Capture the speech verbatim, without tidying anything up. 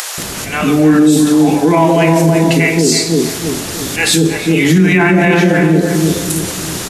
In other words, the overall length of the case. This one, usually I measure it